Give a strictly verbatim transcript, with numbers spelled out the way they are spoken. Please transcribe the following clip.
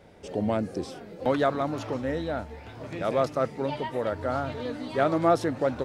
Como antes. Hoy hablamos con ella, ya va a estar pronto por acá. Ya nomás en cuanto